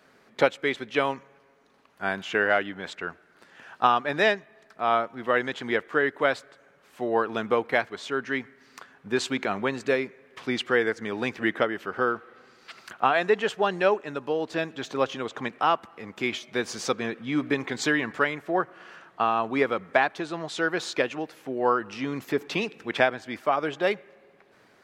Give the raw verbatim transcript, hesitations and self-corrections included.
touch base with Joan and share how you missed her. Um, and then, uh, we've already mentioned we have prayer request for Lynn Bocath with surgery this week on Wednesday. Please pray that's going to be a lengthy recovery for her. Uh, and then just one note in the bulletin, just to let you know what's coming up, in case this is something that you've been considering and praying for. Uh, we have a baptismal service scheduled for June fifteenth, which happens to be Father's Day.